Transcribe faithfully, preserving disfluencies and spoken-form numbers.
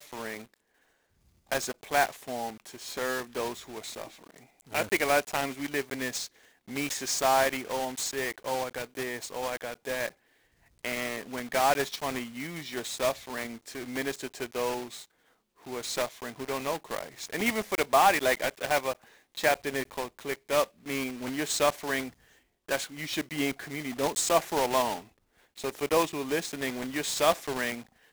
suffering as a platform to serve those who are suffering. Yeah. I think a lot of times we live in this me society, oh, I'm sick, oh, I got this, oh, I got that. And when God is trying to use your suffering to minister to those who are suffering, who don't know Christ. And even for the body, like I have a chapter in it called Clicked Up, meaning when you're suffering, that's you should be in community. Don't suffer alone. So for those who are listening, when you're suffering,